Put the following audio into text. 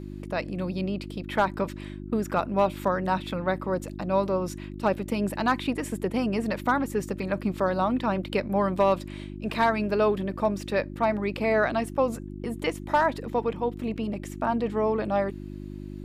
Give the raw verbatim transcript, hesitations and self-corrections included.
that, you know, you need to keep track of who's gotten what for national records and all those type of things. And actually this is the thing, isn't it? Pharmacists have been looking for a long time to get more involved in carrying the load when it comes to primary care. And I suppose, is this part of what would hopefully be an expanded role in Irish